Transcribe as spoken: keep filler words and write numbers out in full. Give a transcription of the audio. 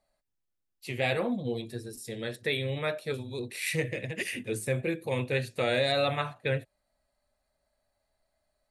Tiveram muitas, assim, mas tem uma que eu, que eu sempre conto a história, ela é marcante.